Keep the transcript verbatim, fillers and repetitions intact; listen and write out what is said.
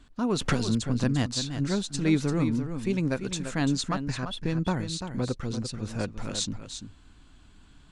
I was present when they met, and rose to leave the room, feeling that the two friends might perhaps be embarrassed by the presence of a third person.